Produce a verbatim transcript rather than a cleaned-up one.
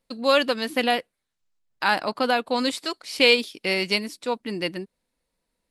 Bu arada mesela e, o kadar konuştuk şey e, Janis Joplin dedin.